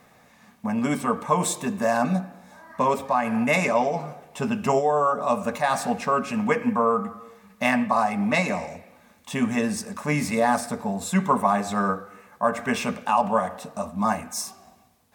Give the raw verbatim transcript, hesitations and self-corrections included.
When Luther posted them, both by nail to the door of the castle church in Wittenberg and by mail to his ecclesiastical supervisor, Archbishop Albrecht of Mainz.